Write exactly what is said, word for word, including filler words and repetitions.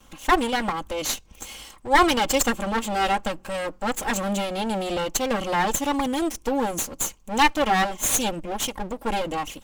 Familia Mateș. Oamenii aceștia frumoși ne arată că poți ajunge în inimile celorlalți rămânând tu însuți, natural, simplu și cu bucurie de a fi.